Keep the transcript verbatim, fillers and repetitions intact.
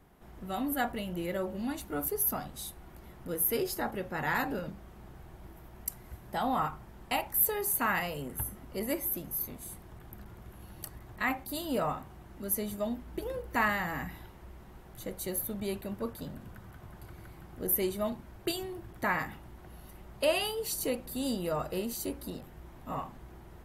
Vamos aprender algumas profissões. Você está preparado? Então, ó, exercise, exercícios. Aqui, ó, vocês vão pintar. Deixa a tia subir aqui um pouquinho. Vocês vão pintar. Este aqui, ó, este aqui, ó,